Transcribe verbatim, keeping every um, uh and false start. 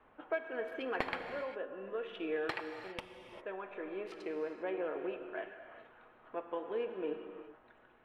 Bread's going to seem like a little bit mushier than what you're used to with regular wheat bread. But believe me,